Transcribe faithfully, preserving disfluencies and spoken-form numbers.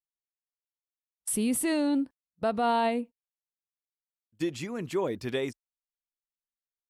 See you soon. Bye-bye. Did you enjoy today's